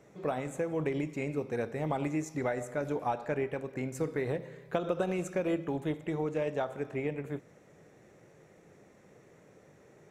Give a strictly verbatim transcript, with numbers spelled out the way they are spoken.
Price है वो daily change होते रहते हैं। मान लीजिए इस डिवाइस का जो आज का रेट है वो तीन सौ रुपये है, कल पता नहीं इसका रेट टू फिफ्टी हो जाए या फिर थ्री हंड्रेड फिफ्टी